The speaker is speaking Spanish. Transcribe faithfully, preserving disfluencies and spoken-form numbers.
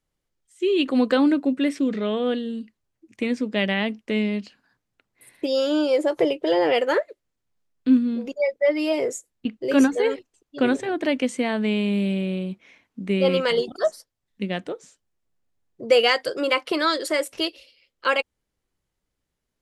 Sí, como cada uno cumple su rol, tiene su carácter. Sí, esa película, la verdad, Ujú. diez de diez. ¿Y Le hicieron conoces, conoces sí, otra que sea de, de de gatos? animalitos, ¿De gatos? de gatos. Mira que no, o sea, es que ahora